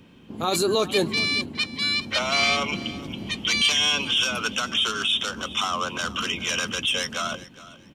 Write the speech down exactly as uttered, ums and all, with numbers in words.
How's it looking? Um, the cans, uh, the ducks are starting to pile in there pretty good. I bet you I got